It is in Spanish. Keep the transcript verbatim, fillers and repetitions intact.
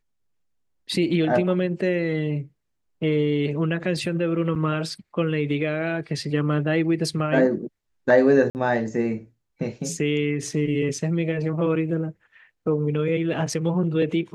Sí, y Ah, últimamente eh, una canción de Bruno Mars con Lady Gaga que se llama Die With a Smile. Die, Die with a Smile, sí. Sí, sí, esa es mi canción favorita. La- con mi novia y la- hacemos un duetico